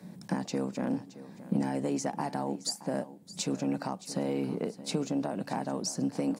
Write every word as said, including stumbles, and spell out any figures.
our children. You know, these are adults that children look up to. Children don't look at adults and think